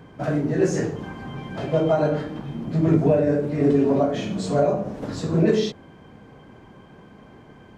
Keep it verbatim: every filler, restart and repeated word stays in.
التعليم ديال سهل عندنا طريق دوبل فوالير كاينه ديال مراكش بصويره خصو يكون نفس